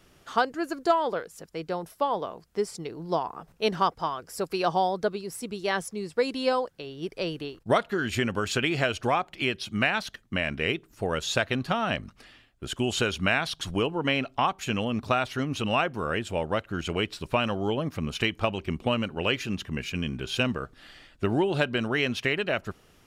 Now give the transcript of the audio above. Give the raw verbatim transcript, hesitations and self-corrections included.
hundreds of dollars if they don't follow this new law. In Hauppauge, Sophia Hall, W C B S News Radio eight eighty. Rutgers University has dropped its mask mandate for a second time. The school says masks will remain optional in classrooms and libraries while Rutgers awaits the final ruling from the State Public Employment Relations Commission in December. The rule had been reinstated after